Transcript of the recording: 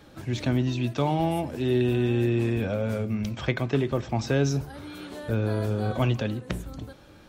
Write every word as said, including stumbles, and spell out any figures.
Jusqu'à mes dix-huit ans et euh, fréquenter l'école française euh, en Italie.